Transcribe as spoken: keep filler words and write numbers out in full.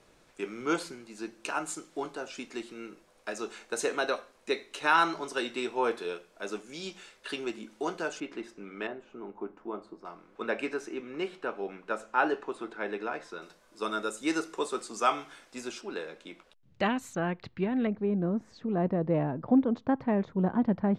Wir müssen diese ganzen unterschiedlichen, also das ist ja immer der, der Kern unserer Idee heute, also wie kriegen wir die unterschiedlichsten Menschen und Kulturen zusammen. Und da geht es eben nicht darum, dass alle Puzzleteile gleich sind, sondern dass jedes Puzzle zusammen diese Schule ergibt. Das sagt Björn Lenk-Venus, Schulleiter der Grund- und Stadtteilschule Alter Teich